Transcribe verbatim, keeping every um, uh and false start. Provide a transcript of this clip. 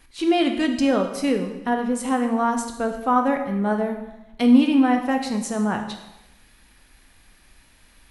She made a good deal, too, out of his having lost both father and mother, and needing my affection so much.